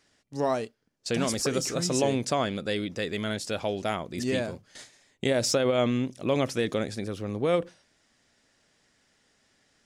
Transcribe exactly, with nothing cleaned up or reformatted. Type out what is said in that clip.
Right. So you know what I mean? So that's, that's a long time that they, they they managed to hold out, these yeah. people. Yeah, so um, long after they had gone extinct elsewhere in the world,